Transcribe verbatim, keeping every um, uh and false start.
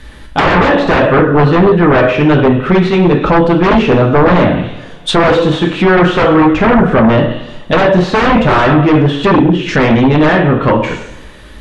Our next effort was in the direction of increasing the cultivation of the land, so as to secure some return from it, and at the same time give the students training in agriculture.